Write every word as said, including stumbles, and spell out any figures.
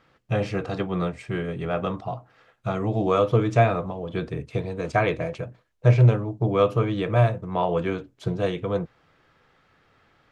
但是他就不能去野外奔跑。啊、如果我要作为家养的猫，我就得天天在家里待着。但是呢，如果我要作为野卖的猫，我就存在一个问题。